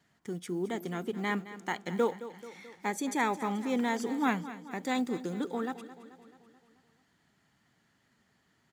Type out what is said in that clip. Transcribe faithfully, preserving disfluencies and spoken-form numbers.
thường trú Đài Tiếng nói Việt Nam tại Ấn Độ. À, xin chào phóng viên Dũng Hoàng. À, thưa anh, Thủ tướng Đức Olaf